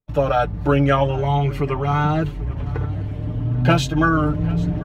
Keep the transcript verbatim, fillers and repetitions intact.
Thought I'd bring y'all along for the ride. Customer